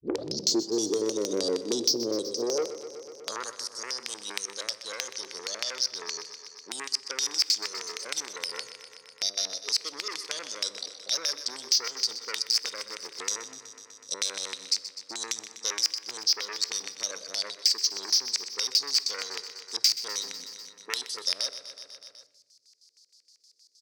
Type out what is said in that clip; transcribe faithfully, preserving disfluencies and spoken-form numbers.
Keep moving in a nationwide tour. I want to perform in your backyard, your garage, your weird space, your anywhere. Uh, it's been really fun, man. I like doing shows in places that I've never been, and doing, those, doing shows in kind of wild situations or places, so this has been great for that.